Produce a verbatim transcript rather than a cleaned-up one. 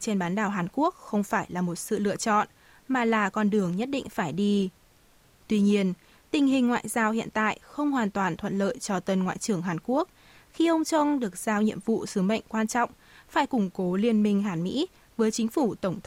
trên bán đảo Hàn Quốc không phải là một sự lựa chọn, mà là con đường nhất định phải đi. Tuy nhiên, tình hình ngoại giao hiện tại không hoàn toàn thuận lợi cho tân Ngoại trưởng Hàn Quốc, khi ông Chung được giao nhiệm vụ sứ mệnh quan trọng phải củng cố liên minh Hàn Mỹ với chính phủ Tổng